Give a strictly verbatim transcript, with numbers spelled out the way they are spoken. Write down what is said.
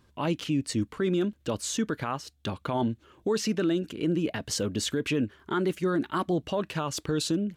I Q two premium dot supercast dot com or see the link in the episode description. And if you're an Apple Podcast person,